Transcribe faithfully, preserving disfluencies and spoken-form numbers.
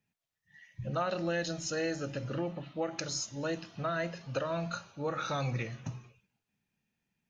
Another legend says that a group of workers late at night, drunk, were hungry.